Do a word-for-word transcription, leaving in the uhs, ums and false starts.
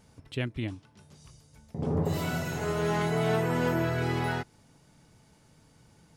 Champion.